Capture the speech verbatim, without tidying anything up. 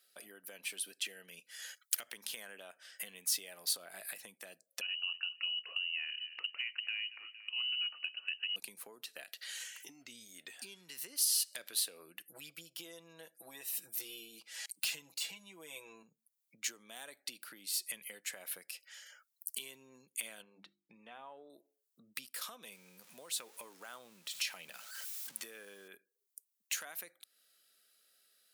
your adventures with Jeremy up in Canada and in Seattle. So I, I think that, that looking forward to that. Indeed. In this episode, we begin with the continuing dramatic decrease in air traffic in and now becoming more so around China. The traffic